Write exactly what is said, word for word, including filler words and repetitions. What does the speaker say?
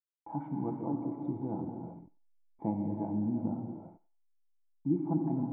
Taschenuhr deutlich zu hören, Fernseher sahen hinüber. Wie von einem